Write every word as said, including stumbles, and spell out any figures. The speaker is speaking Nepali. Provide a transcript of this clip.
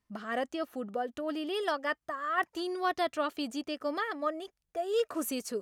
भारतीय फुटबल टोलीले लगातार तिनवटा ट्रफी जितेकोमा म निकै खुसी छु।